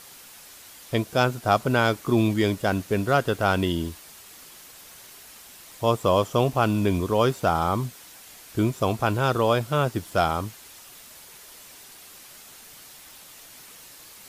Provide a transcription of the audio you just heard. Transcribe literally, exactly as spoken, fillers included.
แห่งการสถาปนากรุงเวียงจันทร์เป็นราชธานีพ.ศ. สองพันหนึ่งร้อยสามถึงสองพันห้าร้อยห้าสิบสาม